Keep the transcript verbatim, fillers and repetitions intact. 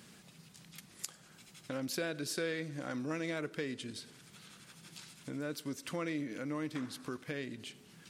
And I'm sad to say I'm running out of pages. And that's with twenty anointings per page.